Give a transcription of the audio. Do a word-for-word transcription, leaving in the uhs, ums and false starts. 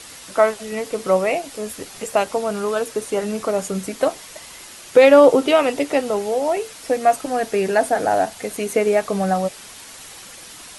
Carl junior que probé, entonces está como en un lugar especial en mi corazoncito. Pero últimamente cuando voy, soy más como de pedir la salada, que sí sería como la buena.